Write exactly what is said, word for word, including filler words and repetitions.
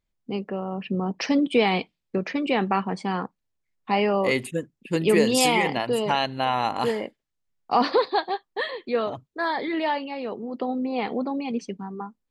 那个什么春卷，有春卷吧？好像还有哎，春春有卷是越面，南对餐呐、对哦，有那日料应该有乌冬面，乌冬面你喜欢吗？